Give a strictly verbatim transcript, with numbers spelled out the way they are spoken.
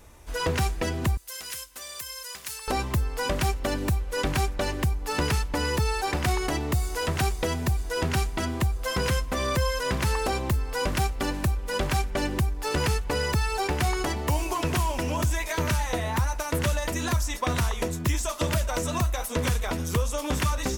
Rozumiem zwalić